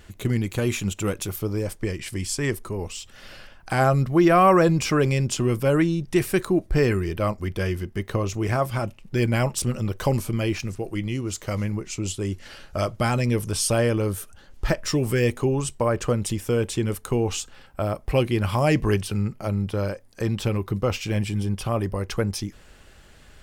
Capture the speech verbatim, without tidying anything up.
communications director for the F B H V C, of course. And we are entering into a very difficult period, aren't we, David? Because we have had the announcement and the confirmation of what we knew was coming, which was the uh, banning of the sale of petrol vehicles by twenty thirty, and of course uh, plug-in hybrids and, and uh, internal combustion engines entirely by twenty